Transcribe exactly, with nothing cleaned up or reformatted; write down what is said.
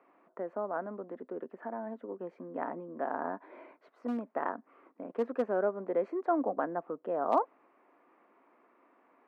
같아서 많은 분들이 또 이렇게 사랑을 해주고 계신 게 아닌가 싶습니다. 네, 계속해서 여러분들의 신청곡 만나볼게요.